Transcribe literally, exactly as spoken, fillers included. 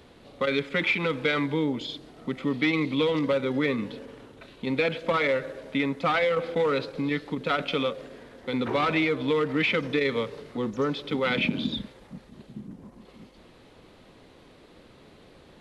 by the friction of bamboos which were being blown by the wind. In that fire, the entire forest near Kutachala and the body of Lord Rishabdeva were burnt to ashes.